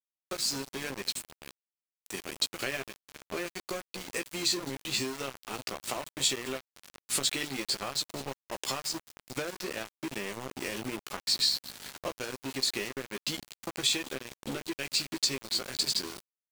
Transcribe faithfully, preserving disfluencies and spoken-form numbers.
og sidde ved at næstforstå. Det var inspirerende, og jeg kan godt lide at vise myndigheder, andre fagspecialer, forskellige interessegrupper og pressen, hvad det er, vi laver i almen praksis, og hvad vi kan skabe af værdi for patienterne, når de rigtige betingelser er til stede.